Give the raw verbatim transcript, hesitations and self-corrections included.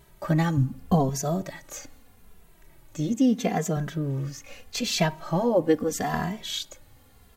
کنم آزادت. دیدی که از آن روز چه شبها بگذشت؟